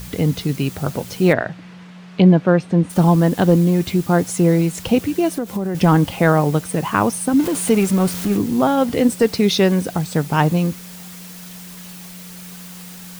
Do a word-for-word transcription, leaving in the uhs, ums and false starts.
into the purple tier. In the first installment of a new two-part series, K P B S reporter John Carroll looks at how some of the city's most beloved institutions are surviving